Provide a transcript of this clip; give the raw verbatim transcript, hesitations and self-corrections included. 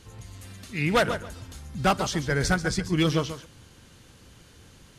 Y bueno, datos interesantes y curiosos